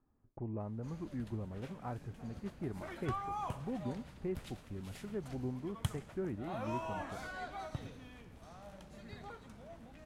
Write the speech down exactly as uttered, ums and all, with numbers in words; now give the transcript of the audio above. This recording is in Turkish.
Kullandığımız uygulamaların arkasındaki firma Facebook. Bugün Facebook firması ve bulunduğu sektör ile ilgili konuşalım.